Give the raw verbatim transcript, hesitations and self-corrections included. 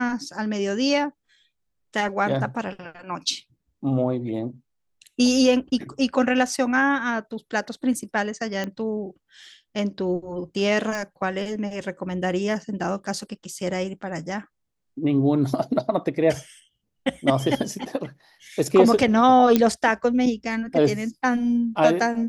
al mediodía, te aguanta Ya. para la noche. Muy bien. Y, y, en- y- y con relación a, a tus platos principales allá en tu, en tu tierra, ¿cuáles me recomendarías en dado caso que quisiera ir para allá? Ninguno. No, no te creas. No, sí, sí te- es que yo Como soy, que no, y los tacos mexicanos que tienen es- tanta, hay- tanta